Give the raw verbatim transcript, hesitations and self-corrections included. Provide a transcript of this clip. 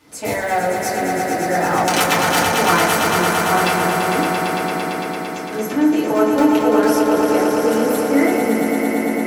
tarot to figure out why something's causing. Wisdom of the Oracle Force will give please spirit.